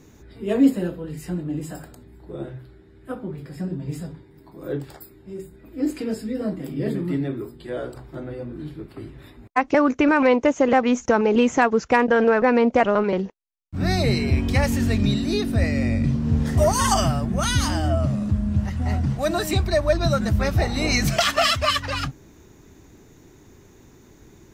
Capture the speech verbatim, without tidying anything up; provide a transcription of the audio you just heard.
¿Ya viste la publicación de Melissa? ¿Cuál? La publicación de Melissa. ¿Cuál? Es, es que la subió anteayer. Me tiene bloqueado. Ah, no, ya me desbloqueé. A que últimamente se le ha visto a Melissa buscando nuevamente a Rommel. ¡Hey! ¿Qué haces en mi life? ¡Oh! ¡Wow! Uno siempre vuelve donde fue feliz.